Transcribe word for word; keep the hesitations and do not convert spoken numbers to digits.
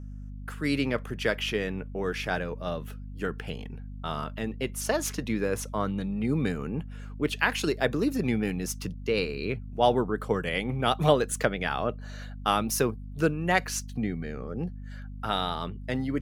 creating a projection or shadow of your pain. Uh, and it says to do this on the new moon, which actually, I believe the new moon is today while we're recording, not while it's coming out. Um, so the next new moon, um, and you would